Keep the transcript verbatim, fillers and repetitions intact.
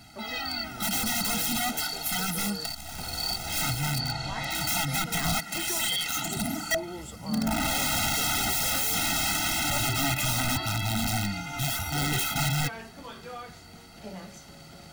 Why are you freaking out? These rules are how I get through the day. Guys, come on, Josh. Hey, Max.